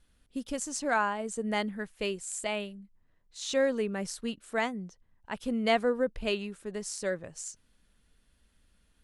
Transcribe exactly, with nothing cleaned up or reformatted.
He kisses her eyes and then her face, saying, "Surely, my sweet friend, I can never repay you for this service."